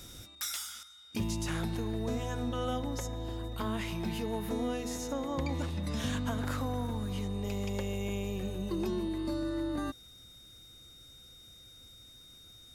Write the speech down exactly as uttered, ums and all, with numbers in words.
Each time the wind blows, I hear your voice, so I call your name.